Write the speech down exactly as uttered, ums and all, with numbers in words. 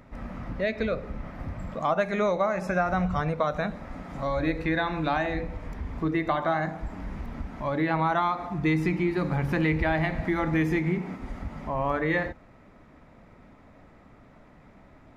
एक किलो तो आधा किलो होगा, इससे ज़्यादा हम खा नहीं पाते हैं। और ये खीरा हम लाए, खुद ही काटा है। और ये हमारा देसी घी जो घर से लेके आए हैं, प्योर देसी घी। और ये